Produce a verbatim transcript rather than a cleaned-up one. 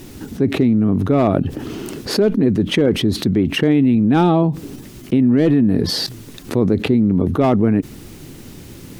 the kingdom of God. Certainly the church is to be training now in readiness for the kingdom of God when it